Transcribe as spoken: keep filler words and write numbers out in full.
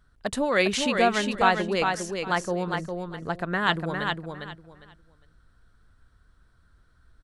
A Tory, a Tory she governed, she by, governed the by the Whigs, like a woman, like a, woman, like a mad, like woman. A mad woman.